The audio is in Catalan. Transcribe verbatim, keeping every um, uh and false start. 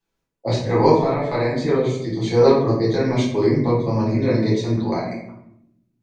Estrabó fa referència a la substitució del propi tret masculí pel femení en aquest santuari.